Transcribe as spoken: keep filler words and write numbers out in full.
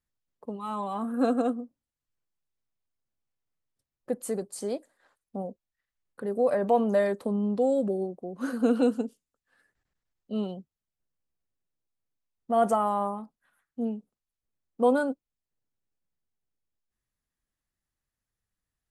고마워. 그치, 그치. 어. 그리고 앨범 낼 돈도 모으고. 응, 맞아. 응. 너는,